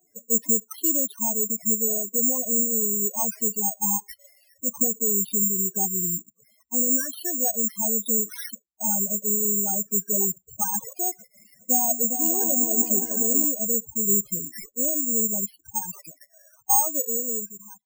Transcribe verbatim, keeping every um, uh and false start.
it's a teeter-totter because uh, the more angry you also get at the corporations and the government. And I'm not sure what intelligence um, of alien life would go with plastic, but if we had invented so many other pollutants and we invented plastic, all the aliens would have